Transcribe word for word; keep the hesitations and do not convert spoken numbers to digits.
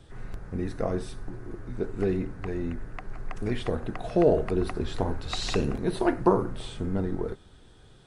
And these guys, they they they start to call, but as they start to sing, it's like birds in many ways.